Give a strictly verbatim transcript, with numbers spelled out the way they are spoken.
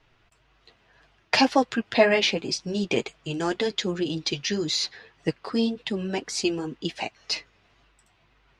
Careful preparation is needed in order to reintroduce the queen to maximum effect.